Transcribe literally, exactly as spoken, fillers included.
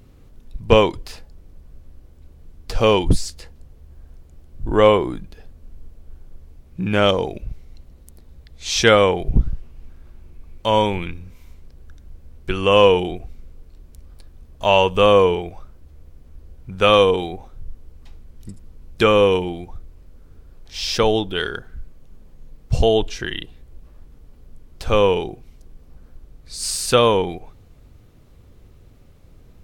boat, toast, road, know, show, own, below, although, though, dough, shoulder, poultry, toe, so,